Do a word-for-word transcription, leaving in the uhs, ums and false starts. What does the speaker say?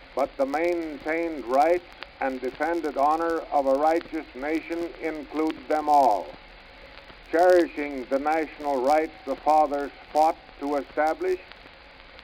but the maintained rights and defended honor of a righteous nation includes them all. Cherishing the national rights the fathers fought to establish,